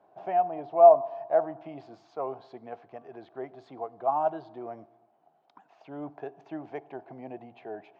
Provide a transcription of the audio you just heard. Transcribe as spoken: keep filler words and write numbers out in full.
family as well. And every piece is so significant. It is great to see what God is doing through through Victor Community Church